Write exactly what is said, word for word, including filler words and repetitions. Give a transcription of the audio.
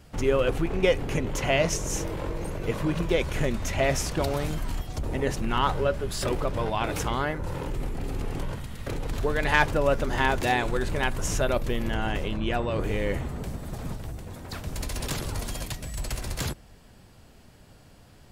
deal. If we can get contests, if we can get contests going and just not let them soak up a lot of time, we're gonna have to let them have that. We're just gonna have to set up in uh, in yellow here.